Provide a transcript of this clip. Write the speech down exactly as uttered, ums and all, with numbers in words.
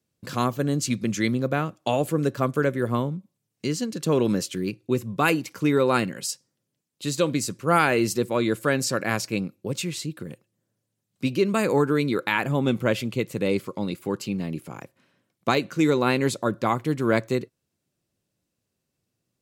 confidence you've been dreaming about, all from the comfort of your home, isn't a total mystery with Byte clear aligners. Just don't be surprised if all your friends start asking, what's your secret? Begin by ordering your at-home impression kit today for only fourteen ninety-five dollars. Byte clear aligners are doctor-directed